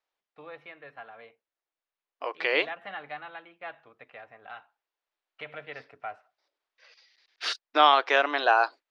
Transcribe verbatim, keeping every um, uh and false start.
tú desciendes a la B. Ok. Y si el Arsenal gana la liga, tú te quedas en la A. ¿Qué prefieres que pase? No, quedarme en la A.